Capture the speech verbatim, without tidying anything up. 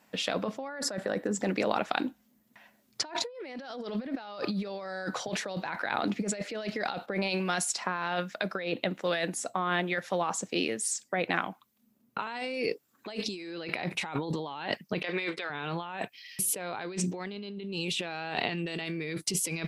the show before. So I feel like this is going to be a lot of fun. Talk to me, Amanda, a little bit about your cultural background, because I feel like your upbringing must have a great influence on your philosophies right now. I, like you, like I've traveled a lot, like I've moved around a lot. So I was born in Indonesia and then I moved to Singapore